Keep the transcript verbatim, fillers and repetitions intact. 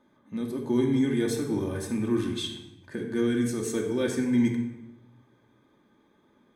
На такой мир я согласен, дружище. Как говорится, согласен мимик.